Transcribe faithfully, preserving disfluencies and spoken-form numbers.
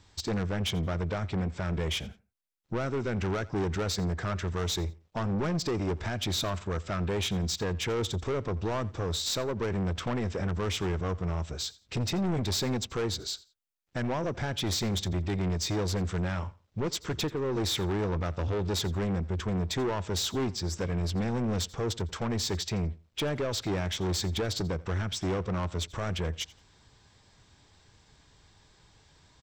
intervention by the Document Foundation. Rather than directly addressing the controversy, on Wednesday the Apache Software Foundation instead chose to put up a blog post celebrating the twentieth anniversary of OpenOffice, continuing to sing its praises. And while Apache seems to be digging its heels in for now, what's particularly surreal about the whole disagreement between the two Office suites is that in his mailing list post of twenty sixteen, Jagielski actually suggested that perhaps the OpenOffice project